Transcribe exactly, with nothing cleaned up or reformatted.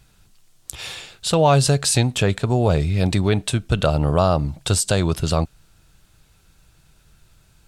So Isaac sent Jacob away, and he went to Padan Aram to stay with his uncle.